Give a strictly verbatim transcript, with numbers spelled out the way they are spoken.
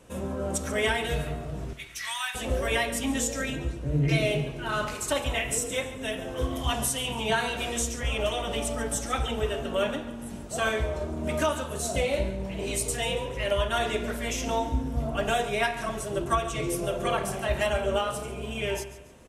It's creative, it drives and creates industry, and um, it's taking that step that I'm seeing the aid industry and a lot of these groups struggling with at the moment. So because it was Stan and his team, and I know they're professional, I know the outcomes and the projects and the products that they've had over the last few years,